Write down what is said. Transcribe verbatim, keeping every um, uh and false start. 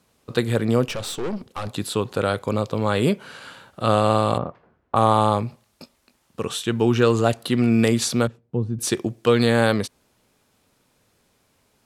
tak herního času a ti, co teda jako na to mají. Uh, a prostě bohužel zatím nejsme v pozici úplně